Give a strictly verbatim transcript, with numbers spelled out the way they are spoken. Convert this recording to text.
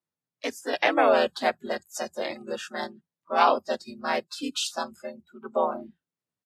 It's the emerald tablet, said the Englishman, proud that he might teach something to the boy.